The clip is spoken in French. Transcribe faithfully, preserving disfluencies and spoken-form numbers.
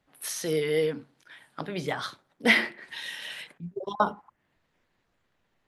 C'est un peu bizarre.